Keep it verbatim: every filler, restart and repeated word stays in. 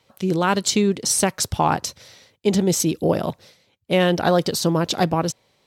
the Latitude Sex Pot Intimacy Oil. And I liked it so much, I bought a